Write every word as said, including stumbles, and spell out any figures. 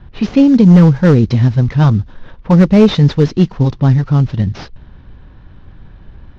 She seemed in no hurry to have them come, for her patience was equalled by her confidence.